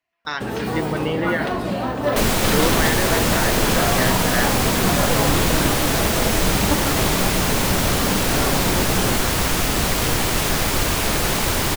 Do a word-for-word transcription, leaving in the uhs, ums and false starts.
อ่านหนังสือพิมพ์วันนี้หรือยังรู้ไหมเรื่องการขายที่เกิดแก่แล้ว